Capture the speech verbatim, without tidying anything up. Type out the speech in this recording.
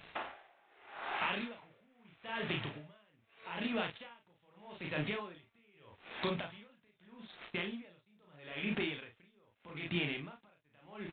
Arriba Jujuy, Salta y Tucumán. Arriba Chaco, Formosa y Santiago del Estero. Con Tafirol T Plus te alivia los síntomas de la gripe y el resfrío porque tiene más paracetamol